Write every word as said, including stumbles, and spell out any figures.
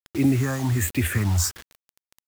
in here in his defense.